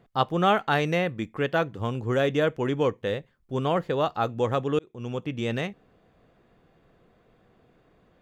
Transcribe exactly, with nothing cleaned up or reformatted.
আপোনাৰ আইনে বিক্ৰেতাক ধন ঘূৰাই দিয়াৰ পৰিৱৰ্তে পুনৰ সেৱা আগবঢ়াবলৈ অনুমতি দিয়েনে?